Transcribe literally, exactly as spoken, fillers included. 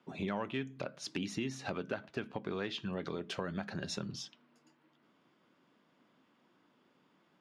He argued that species have adaptive population regulatory mechanisms.